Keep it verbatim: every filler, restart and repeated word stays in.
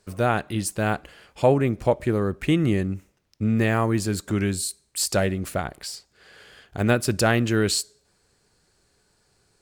of that is that holding popular opinion now is as good as stating facts. And that's a dangerous